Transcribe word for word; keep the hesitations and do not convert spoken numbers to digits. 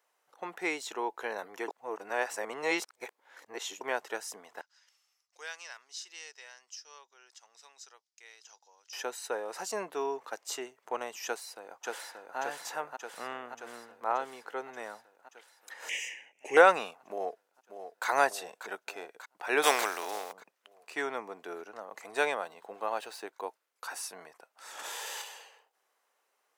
홈페이지로 글 남겨오르나 재밌는 내시주며 드렸습니다. 고향인 암시리에 대한 추억을 정성스럽게 적어 주셨어요. 사진도 같이 보내주셨어요. 주셨어요. 아 참 음, 음, 마음이 그렇네요. 고양이, 뭐, 뭐 강아지 이렇게 반려동물로 키우는 분들은 아마 굉장히 많이 공감하셨을 것 같습니다.